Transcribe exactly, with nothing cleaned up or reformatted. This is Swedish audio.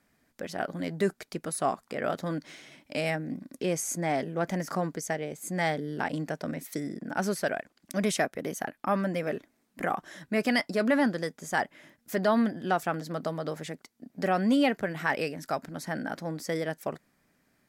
Så att hon är duktig på saker och att hon eh, är snäll och att hennes kompisar är snälla, inte att de är fina. Alltså sådär. Och det köper jag, det är så här, ja men det är väl bra. Men jag, kan, jag blev ändå lite så här, för de la fram det som att de har då försökt dra ner på den här egenskapen hos henne. Att hon säger att folk